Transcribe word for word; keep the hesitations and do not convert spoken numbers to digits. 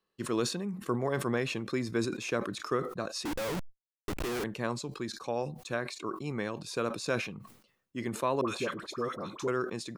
Thank you for listening. For more information, please visit the shepherds crook dot co. For care and counsel, please call, text, or email to set up a session. You can follow the Shepherd's Crook on Twitter, Instagram,